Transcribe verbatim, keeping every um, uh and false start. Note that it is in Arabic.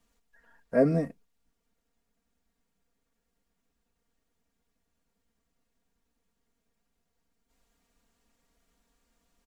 فاهمني؟